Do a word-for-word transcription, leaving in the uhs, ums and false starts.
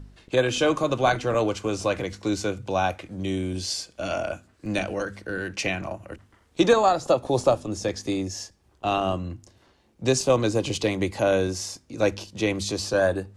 He had a show called The Black Journal, which was like an exclusive black news uh, network or channel. Or he did a lot of stuff, cool stuff in the sixties. Um, this film is interesting because, like James just said,